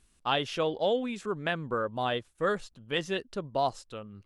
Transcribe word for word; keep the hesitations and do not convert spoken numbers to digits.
I shall always remember my first visit to Boston.